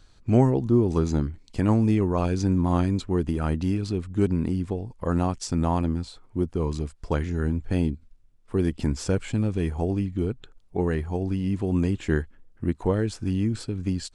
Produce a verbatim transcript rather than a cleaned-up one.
Moral dualism can only arise in minds where the ideas of good and evil are not synonymous with those of pleasure and pain, for the conception of a wholly good or a wholly evil nature requires the use of these